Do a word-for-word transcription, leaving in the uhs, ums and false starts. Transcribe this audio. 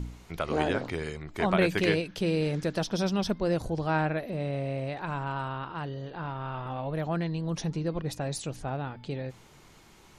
Claro. que, que Hombre, parece que, que... que entre otras cosas no se puede juzgar eh, a, a, a Obregón en ningún sentido porque está destrozada, quiero decir.